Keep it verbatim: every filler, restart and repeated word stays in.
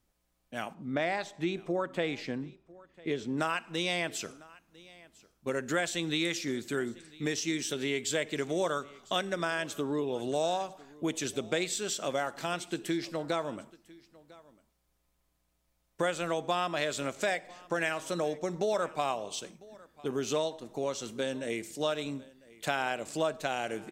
Now, mass deportation is not the answer, but addressing the issue through misuse of the executive order undermines the rule of law, which is the basis of our constitutional government. President Obama has, in effect, pronounced an open border policy. The result, of course, has been a flooding tide, a flood tide of